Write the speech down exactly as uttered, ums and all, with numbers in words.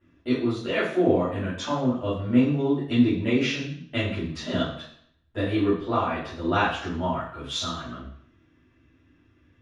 It was therefore in a tone of mingled indignation and contempt that he replied to the last remark of Simon.